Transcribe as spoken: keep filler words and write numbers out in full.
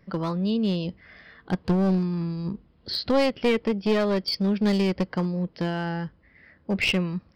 волнений о том, стоит ли это делать, нужно ли это кому-то. В общем,